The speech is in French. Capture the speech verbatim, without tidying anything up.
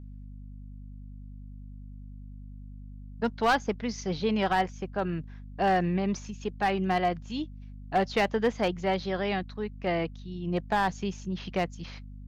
Donc toi, c'est plus général. C'est comme, euh, même si c'est pas une maladie, euh, tu as tendance à exagérer un truc euh, qui n'est pas assez significatif.